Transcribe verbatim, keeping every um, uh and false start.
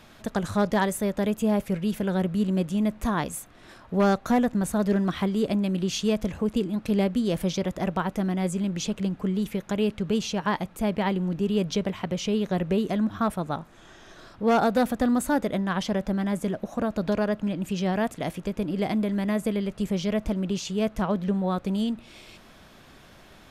المناطق الخاضعة لسيطرتها في الريف الغربي لمدينة تعز. وقالت مصادر محلية أن ميليشيات الحوثي الانقلابية فجرت أربعة منازل بشكل كلي في قرية تبيشعة التابعة لمديرية جبل حبشي غربي المحافظة. وأضافت المصادر أن عشرة منازل أخرى تضررت من الانفجارات، لافتة إلى أن المنازل التي فجرتها الميليشيات تعود لمواطنين